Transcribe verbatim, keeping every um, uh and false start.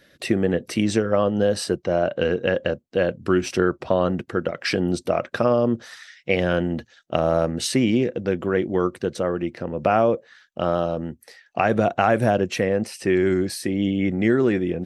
two minute teaser on this at that uh, at at brewster pond productions dot com and um, see the great work that's already come about. Um, I've I've had a chance to see nearly the